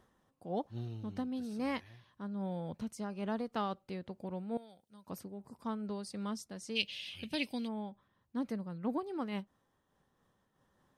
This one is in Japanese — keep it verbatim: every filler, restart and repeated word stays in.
子のためにね、ねあの立ち上げられたっていうところもなんかすごく感動しましたし、やっぱりこのなんていうのかな、ロゴにもね